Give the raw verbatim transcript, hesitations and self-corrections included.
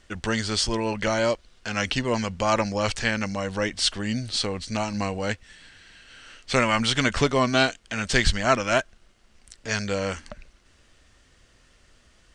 it brings this little guy up, and I keep it on the bottom left hand of my right screen so it's not in my way. So anyway, I'm just going to click on that, and it takes me out of that. And uh,